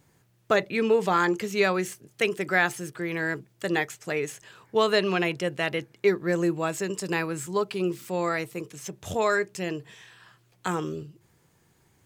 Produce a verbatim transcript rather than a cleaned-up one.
But you move on because you always think the grass is greener the next place. Well, then when I did that, it, it really wasn't. And I was looking for, I think, the support and um,